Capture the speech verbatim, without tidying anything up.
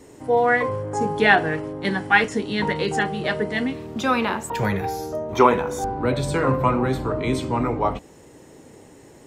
forward together in the fight to end the H I V epidemic? Join us. Join us. Join us. Register and fundraise for AIDS Run and Walk.